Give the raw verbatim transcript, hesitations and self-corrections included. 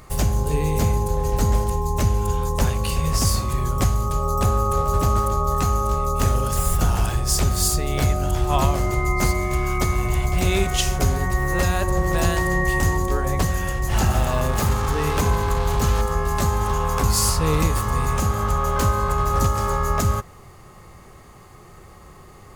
Save me.